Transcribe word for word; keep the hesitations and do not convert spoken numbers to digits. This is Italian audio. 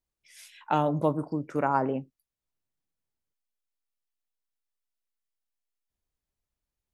uh, un po' più culturali.